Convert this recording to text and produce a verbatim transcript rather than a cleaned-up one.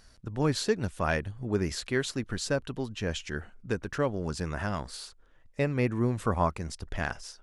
The boy signified with a scarcely perceptible gesture that the trouble was in the house, and made room for Hawkins to pass.